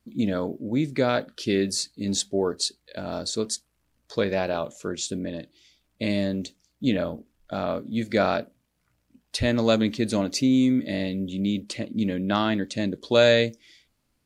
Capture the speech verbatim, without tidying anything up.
you know, we've got kids in sports. Uh, so let's play that out for just a minute. And, you know, uh, you've got ten, eleven kids on a team and you need ten, you know, nine or ten to play.